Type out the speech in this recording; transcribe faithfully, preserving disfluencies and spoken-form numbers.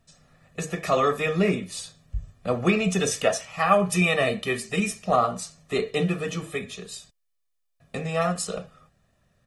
is the colour of their leaves. Now we need to discuss how D N A gives these plants their individual features. And the answer